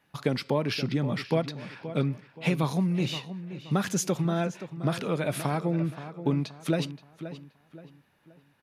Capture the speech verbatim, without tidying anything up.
auch gern Sport, ich studiere mal Sport. Ähm, hey, warum nicht? Macht es doch mal, macht eure Erfahrungen und vielleicht